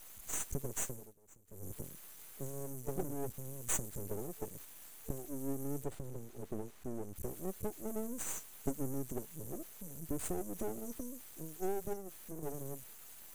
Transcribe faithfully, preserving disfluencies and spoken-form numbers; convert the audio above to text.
to get started or something like that. And then you have something to work with. But you need to find out like what the important equipment is that you need to get right before you do anything. And all the, you know,